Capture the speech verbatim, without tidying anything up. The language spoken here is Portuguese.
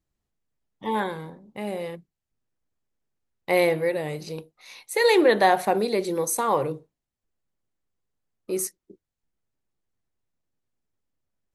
Ah, é. É verdade. Você lembra da família dinossauro? Isso.